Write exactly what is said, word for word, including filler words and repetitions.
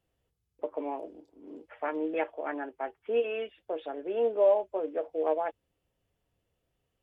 pues como familias juegan al parchís, pues al bingo, pues yo jugaba